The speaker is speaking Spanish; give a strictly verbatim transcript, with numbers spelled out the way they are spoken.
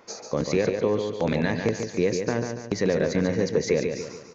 conciertos, homenajes, fiestas y celebraciones especiales.